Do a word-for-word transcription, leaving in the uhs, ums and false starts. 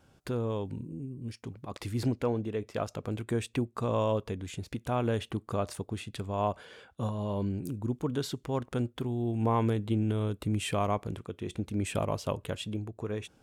nu știu, activismul tău în direcția asta, pentru că eu știu că te-ai dus și în spitale, știu că ați făcut și ceva uh, grupuri de suport pentru mame din uh, Timișoara, pentru că tu ești în Timișoara sau chiar și din București.